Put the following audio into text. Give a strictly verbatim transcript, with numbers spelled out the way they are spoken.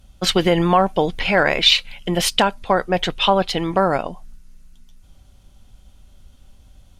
falls within Marple parish in the Stockport Metropolitan Borough.